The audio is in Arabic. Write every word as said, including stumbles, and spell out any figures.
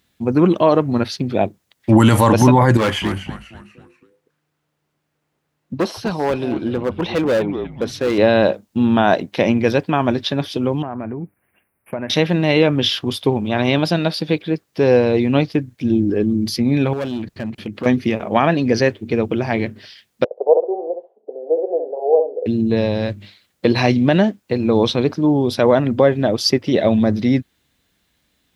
هما دول اقرب منافسين فعلا. بس وليفربول واحد وعشرين. بص، هو ال- ليفربول حلو قوي، بس هي مع كانجازات ما عملتش نفس اللي هم عملوه. فانا شايف ان هي مش وسطهم، يعني هي مثلا نفس فكره آه، يونايتد ال- السنين اللي هو اللي كان في البرايم فيها وعمل انجازات وكده وكل حاجه. بس برضه مش بالليفل اللي هو ال- الهيمنه اللي وصلت له سواء البايرن او السيتي او مدريد.